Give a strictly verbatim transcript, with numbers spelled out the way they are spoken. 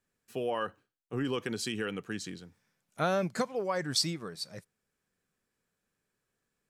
for who are you looking to see here in the preseason? Um, couple of wide receivers. I